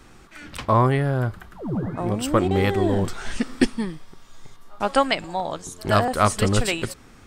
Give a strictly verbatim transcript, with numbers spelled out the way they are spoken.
Oh yeah. Oh, I just went yeah. and made a load. I don't make more. I've, I've done it. It's